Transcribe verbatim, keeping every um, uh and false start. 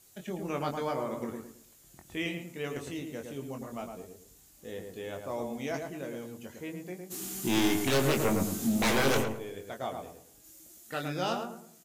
Ha hecho un remate bárbaro, Jorge. Sí, creo que sí, que ha sido un buen remate. Este, ha estado muy ágil, ha habido mucha gente y creo que con valor destacable. Calidad